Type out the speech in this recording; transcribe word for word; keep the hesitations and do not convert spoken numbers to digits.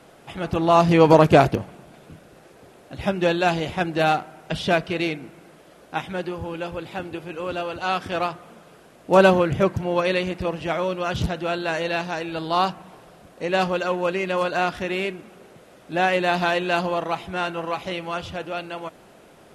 ورحمة الله وبركاته. الحمد لله حمد الشاكرين، أحمده له الحمد في الأولى والآخرة، وله الحكم وإليه ترجعون، وأشهد أن لا إله إلا الله إله الأولين والآخرين، لا إله إلا هو الرحمن الرحيم، وأشهد أن